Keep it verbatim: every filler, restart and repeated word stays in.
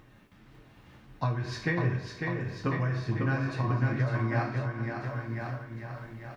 I was scared, scared, scared, but wasted no time going out, going out, going out, going out, going out.